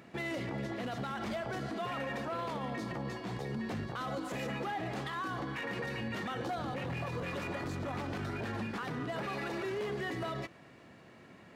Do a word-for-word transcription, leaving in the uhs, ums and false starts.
And about every thought of wrong, I would sweat it out. My love was just that strong. I never believed in love.